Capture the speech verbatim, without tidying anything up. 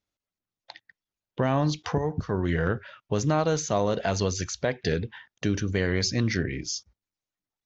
Brown's pro career was not as solid as was expected due to various injuries.